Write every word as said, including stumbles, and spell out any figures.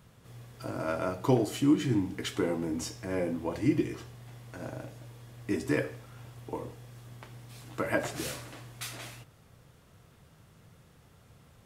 uh, cold fusion experiments and what he did uh, is there, or perhaps there.